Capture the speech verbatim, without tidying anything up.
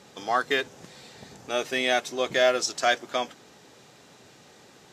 the market. Another thing you have to look at is the type of company